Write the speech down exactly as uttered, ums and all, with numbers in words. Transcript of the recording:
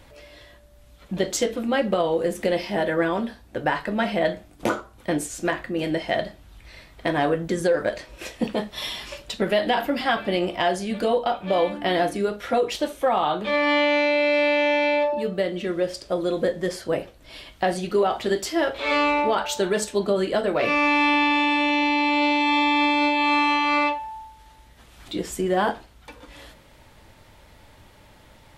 The tip of my bow is going to head around the back of my head and smack me in the head, and I would deserve it. To prevent that from happening, as you go up bow and as you approach the frog, you bend your wrist a little bit this way. As you go out to the tip, watch, the wrist will go the other way. Do you see that?